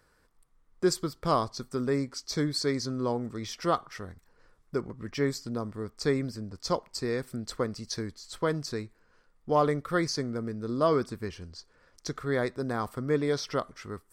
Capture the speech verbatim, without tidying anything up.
This was part of the league's two-season-long restructuring that would reduce the number of teams in the top tier from twenty-two to twenty, while increasing them in the lower divisions to create the now familiar structure of